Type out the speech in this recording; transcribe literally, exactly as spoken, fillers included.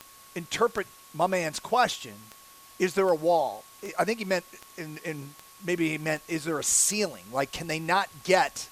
interpret my man's question, is there a wall? I think he meant, in, in maybe he meant, is there a ceiling? Like, can they not get